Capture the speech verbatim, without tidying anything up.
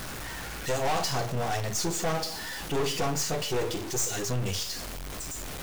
Der Ort hat nur eine Zufahrt, Durchgangsverkehr gibt es also nicht.